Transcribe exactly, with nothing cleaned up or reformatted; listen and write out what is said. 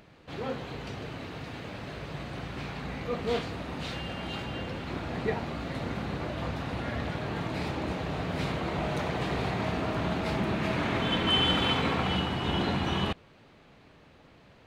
Look. Look, look. Yeah.